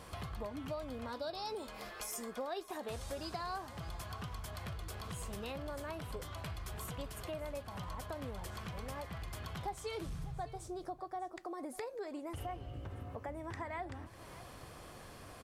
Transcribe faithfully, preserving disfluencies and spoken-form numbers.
ボンボンにマドレーヌ、すごい食べっぷりだ。思念のナイフ、突きつけられたら後には引けない。菓子売り、私にここからここまで全部売りなさい。お金は払うわ。